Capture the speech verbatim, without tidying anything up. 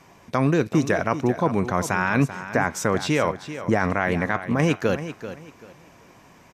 ต้องเลือกที่จะรับรู้ข้อมูลข่าวสารจากโซเชียลอย่างไรนะครับไม่ให้เกิด